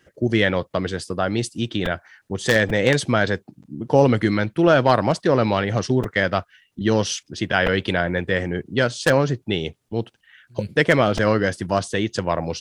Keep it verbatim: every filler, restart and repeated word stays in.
kuvien ottamisesta tai mistä ikinä, mutta se, että ne ensimmäiset kolmekymmentä tulee varmasti olemaan ihan surkeata, jos sitä ei ole ikinä ennen tehnyt, ja se on sitten niin, mutta tekemällä se oikeasti vasta se itsevarmuus